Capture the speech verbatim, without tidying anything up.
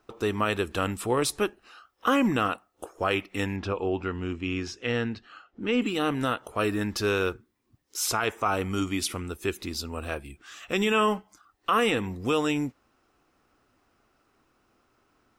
what they might have done for us, but I'm not quite into older movies, and maybe I'm not quite into sci-fi movies from the fifties and what have you. And you know, I am willing